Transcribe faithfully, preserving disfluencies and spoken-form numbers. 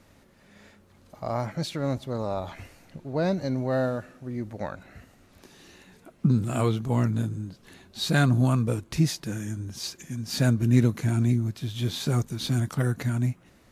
Uh, Mister Valenzuela, when and where were you born? I was born in San Juan Bautista in in San Benito County, which is just south of Santa Clara County.